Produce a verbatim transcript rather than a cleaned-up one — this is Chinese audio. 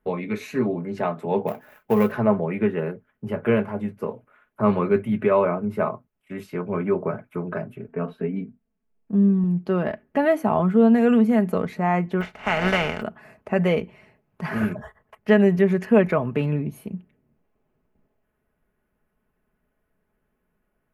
某一个事物你想左拐，或者说看到某一个人你想跟着他去走，看到某一个地标然后你想直行或者右拐，这种感觉比较随意。嗯，对，跟着小红书的那个路线走实在就是太累了，他得嗯，真的就是特种兵旅行。